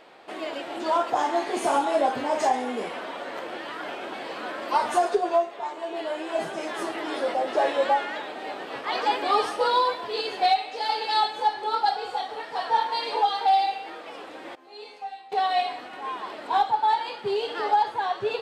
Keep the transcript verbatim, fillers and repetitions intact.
जो आप पैनल के सामने रखना चाहेंगे। अक्सर जो लोग पैनल में नहीं है स्टेज से प्लीज उतर जाइएगा। दोस्तों प्लीज बैठ जाइए आप सब लोग, अभी सत्र खत्म नहीं हुआ है, प्लीज बैठ जाए। आप हमारे तीन युवा साथी